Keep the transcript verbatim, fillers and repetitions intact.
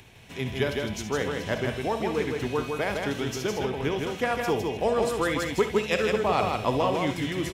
Ingestion sprays have been formulated to work faster than similar pills or capsules. Oral sprays quickly enter the body, allowing you to use